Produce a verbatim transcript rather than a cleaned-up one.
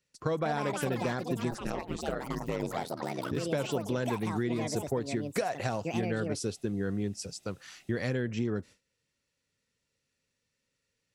Probiotics and adaptogens to help you start your day well. This special blend of ingredients supports your gut health, your nervous system, your immune system, your energy,